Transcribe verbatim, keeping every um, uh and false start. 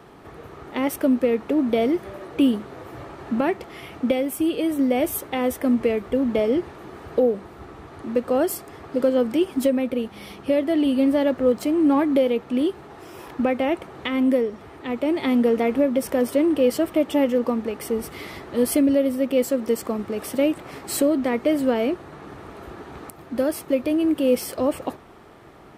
as compared to del T, but del C is less as compared to del O because because of the geometry. Here the ligands are approaching not directly but at angle at an angle that we have discussed in case of tetrahedral complexes. Uh, similar is the case of this complex, right? So that is why the splitting in case of